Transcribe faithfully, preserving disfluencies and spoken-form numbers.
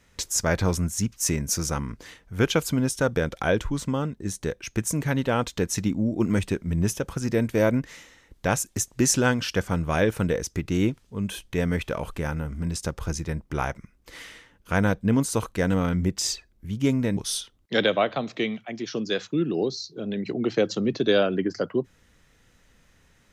zweitausendsiebzehn zusammen. Wirtschaftsminister Bernd Althusmann ist der Spitzenkandidat der C D U und möchte Ministerpräsident werden. Das ist bislang Stefan Weil von der S P D und der möchte auch gerne Ministerpräsident bleiben. Reinhard, nimm uns doch gerne mal mit. Wie ging denn los? Ja, der Wahlkampf ging eigentlich schon sehr früh los, nämlich ungefähr zur Mitte der Legislatur.